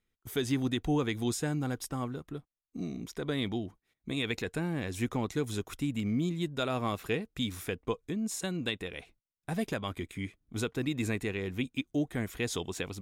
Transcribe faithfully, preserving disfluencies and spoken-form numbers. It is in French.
Vous faisiez vos dépôts avec vos scènes dans la petite enveloppe, là? Hum, c'était bien beau. Mais avec le temps, ce vieux compte-là vous a coûté des milliers de dollars en frais, puis vous ne faites pas une scène d'intérêt. Avec la banque Q, vous obtenez des intérêts élevés et aucun frais sur vos services